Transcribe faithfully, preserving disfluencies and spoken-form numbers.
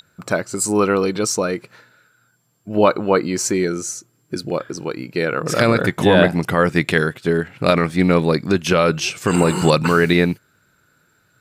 text. It's literally just like what what you see is is what is what you get, or whatever. It's kind of like the Cormac yeah. McCarthy character. I don't know if you know, like the judge from like Blood Meridian.